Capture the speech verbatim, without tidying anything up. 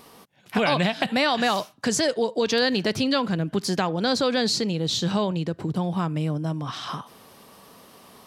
不然呢、哦、没有没有，可是我我觉得你的听众可能不知道，我那时候认识你的时候你的普通话没有那么好。